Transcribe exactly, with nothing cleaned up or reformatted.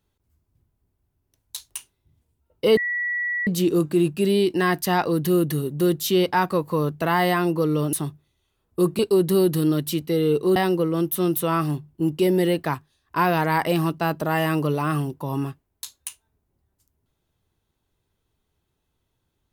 E ji okirikiri na-acha odo odo dochie akụkụ trayangụlụ ntụ. Oke odo odo nọchitere otu trayangụlụ ntụ ntụ ahụ, nke mere ka a ghara ịhụta trayangụlụ ahụ nke ọma.